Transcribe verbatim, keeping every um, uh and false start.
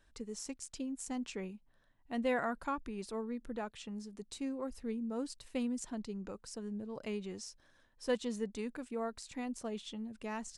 to the sixteenth century, and there are copies or reproductions of the two or three most famous hunting books of the Middle Ages, such as the Duke of York's translation of Gaston's